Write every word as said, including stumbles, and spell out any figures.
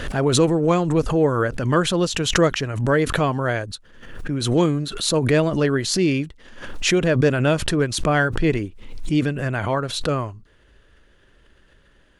I was overwhelmed with horror at the merciless destruction of brave comrades, whose wounds, so gallantly received, should have been enough to inspire pity, even in a heart of stone.